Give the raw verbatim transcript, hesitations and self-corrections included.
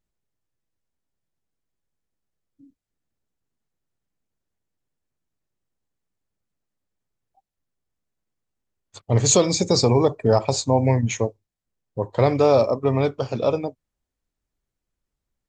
انا في سؤال نسيت اساله لك، حاسس ان هو مهم شويه. هو الكلام ده قبل ما نذبح الارنب؟